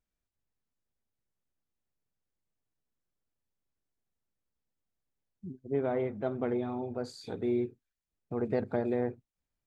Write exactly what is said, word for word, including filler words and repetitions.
अभी भाई एकदम बढ़िया हूँ। बस अभी थोड़ी देर पहले